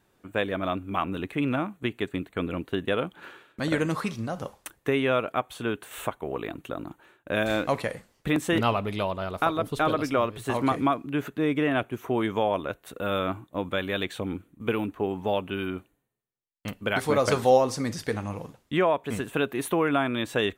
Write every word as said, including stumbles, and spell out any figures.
välja mellan man eller kvinna, vilket vi inte kunde de tidigare. Men gör det någon skillnad då? Det gör absolut fuck all egentligen. Eh, Okej. Okay. Princip, Men alla blir glada i alla fall. Alla, alla blir glada, precis. Okay. Man, man, du, det är grejen att du får ju valet uh, att välja liksom, beroende på vad du mm. beräknar. Du får alltså själv. Val som inte spelar någon roll. Ja, precis. Mm. För att i storylinen i sig